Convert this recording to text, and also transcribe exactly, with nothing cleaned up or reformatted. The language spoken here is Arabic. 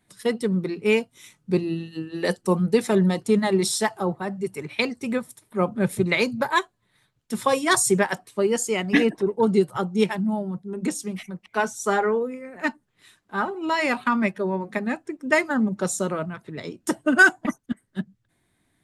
ختم بالايه، بالتنظيفه المتينه للشقه وهدت الحيل، تيجي في العيد بقى تفيصي بقى، تفيصي يعني ايه، ترقدي تقضيها نوم جسمك متكسر و... آه الله يرحمك، هو كانت دايما مكسرانا في العيد.